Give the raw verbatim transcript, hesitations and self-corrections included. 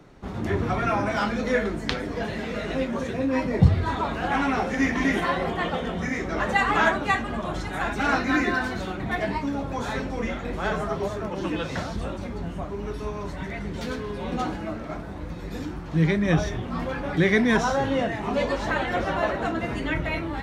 আমি তো খেয়ে ফেলছি না না না দিদি দিদি দিদি আচ্ছা আর কি আর কোনো কোশ্চেন আছে না দিদি একটু কোশ্চেন করি ভাই আমরা কোশ্চেনগুলো নিয়ে তোমরা তো লিখে নিয়ে আসছি লিখে নিয়ে আসছি আমাদের তো সাড়ে নটা বাজে আমাদের ডিনার টাইম